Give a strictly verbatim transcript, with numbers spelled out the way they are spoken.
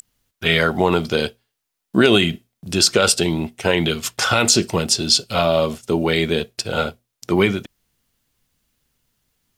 They are one of the really disgusting kind of consequences of the way that uh, the way that